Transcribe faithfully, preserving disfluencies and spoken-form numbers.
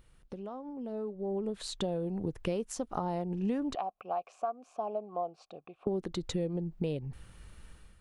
The long, low wall of stone with gates of iron loomed up like some sullen monster before the determined men.